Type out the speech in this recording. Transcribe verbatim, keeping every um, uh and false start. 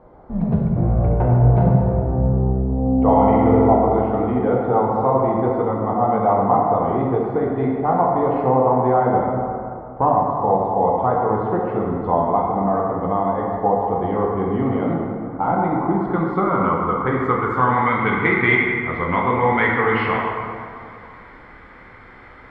Dominica's opposition leader tells Saudi dissident Mohammed al-Mansari his safety cannot be assured on the island. France calls for tighter restrictions on Latin American banana exports to the European Union, and increased concern over the pace of disarmament in Haiti as another lawmaker is shot.